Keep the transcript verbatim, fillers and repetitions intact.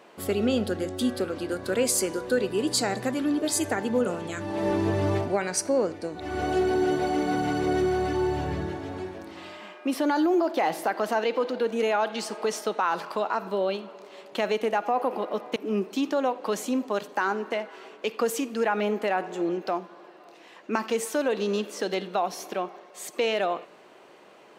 conferimento del titolo di dottoresse e dottori di ricerca dell'Università di Bologna. Buon ascolto! Mi sono a lungo chiesta cosa avrei potuto dire oggi su questo palco a voi, che avete da poco un titolo così importante e così duramente raggiunto, ma che è solo l'inizio del vostro, spero,